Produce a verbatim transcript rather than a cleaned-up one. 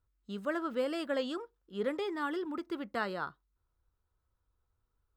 இவ்வளவு வேலைகளையும் இரண்டே நாளில் முடித்து விட்டாயா?